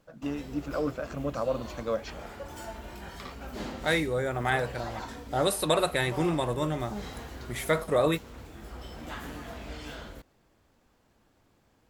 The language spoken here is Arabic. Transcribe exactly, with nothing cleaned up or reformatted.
دي دي في الاول في الاخر متعه برضه، مش حاجه وحشه يعني. ايوه ايوه انا معاك انا معاك انا بس برضك يعني جون مارادونا ما مش فاكره قوي.